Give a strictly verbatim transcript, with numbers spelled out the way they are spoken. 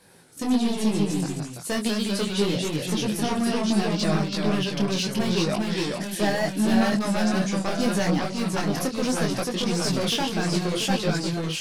Chcę mieć więcej miejsca. Chcę wiedzieć, co gdzie jest. Chcę, żeby cała moja rodzina wiedziała, które rzeczy się znajdują. Chcę nie marnować na przykład jedzenia. Albo chcę korzystać faktycznie z swojej szafy, a nie do szafy,